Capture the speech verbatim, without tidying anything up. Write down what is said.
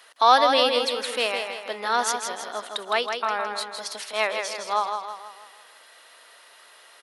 All the maidens were fair, but Nausicaa of the white arms was the fairest of all.